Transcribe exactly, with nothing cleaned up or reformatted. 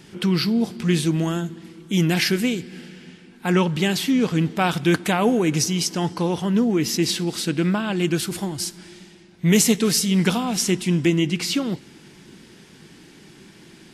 toujours plus ou moins inachevé. Alors bien sûr, une part de chaos existe encore en nous et c'est source de mal et de souffrance. Mais c'est aussi une grâce, c'est une bénédiction.